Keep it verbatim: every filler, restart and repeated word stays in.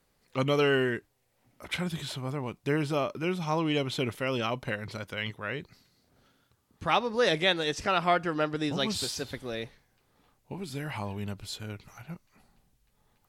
another. I'm trying to think of some other one. There's a there's a Halloween episode of Fairly Odd Parents, I think, right? Probably. Again, it's kind of hard to remember these what like was, specifically. What was their Halloween episode? I don't.